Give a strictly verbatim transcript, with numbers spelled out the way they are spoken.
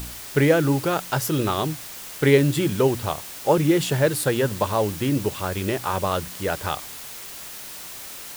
प्रियालू का असल नाम प्रियंजी लो था और ये शहर सैयद बहाउद्दीन बुखारी ने आबाद किया था।